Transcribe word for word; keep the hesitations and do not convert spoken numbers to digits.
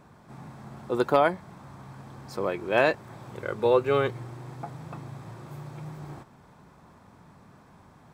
of the car. So like that. Get our ball joint.